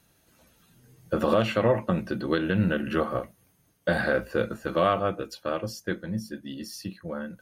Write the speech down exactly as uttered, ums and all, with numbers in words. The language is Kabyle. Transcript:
Dɣa cṛurqent-d wallen n lǧuheṛ, ahat tebɣa ad tfaṛes tagnit d yis-s ikwan.